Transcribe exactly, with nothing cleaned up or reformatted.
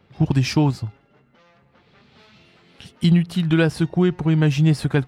pour des choses. Inutile de la secouer pour imaginer ce qu'elle